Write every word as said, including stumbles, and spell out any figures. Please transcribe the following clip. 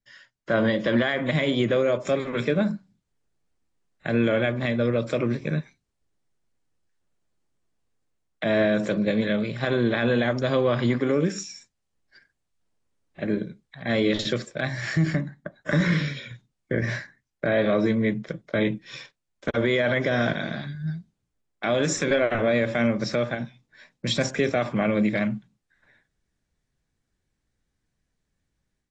طب طب لاعب نهائي دوري ابطال قبل كده؟ هل هو لاعب نهائي دوري ابطال قبل كده؟ آه طب جميل أوي. هل هل اللاعب ده هو هيوجو لوريس؟ هل أيوة شفت. طيب عظيم جدا. طيب طب ايه ارجع. او لسه بيلعب ايوه فعلا، بس هو فعلا مش ناس كتير تعرف المعلومة دي فعلا.